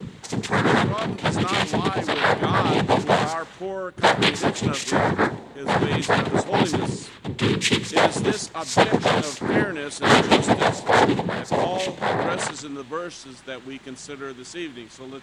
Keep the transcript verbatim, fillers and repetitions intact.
The problem does not lie with God, but with our poor comprehension of His ways and of His holiness. It is this objection of fairness and justice that Paul addresses in the verses that we consider this evening. So let's